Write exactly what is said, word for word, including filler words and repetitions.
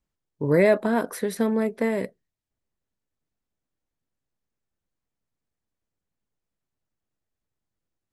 Redbox or something like that.